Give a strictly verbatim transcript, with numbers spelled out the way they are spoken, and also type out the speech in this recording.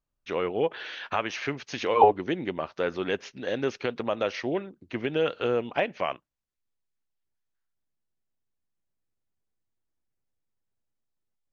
Euro, habe ich fünfzig Euro Gewinn gemacht. Also letzten Endes könnte man da schon Gewinne ähm, einfahren.